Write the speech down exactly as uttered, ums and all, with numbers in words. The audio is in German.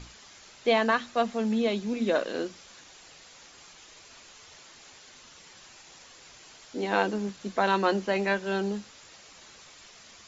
der Nachbar von Mia Julia ist. Ja, das ist die Ballermann-Sängerin.